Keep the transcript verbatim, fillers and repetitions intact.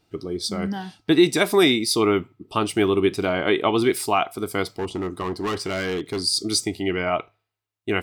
So, no. But it definitely sort of punched me a little bit today. I, I was a bit flat for the first portion of going to work today because I'm just thinking about, you know,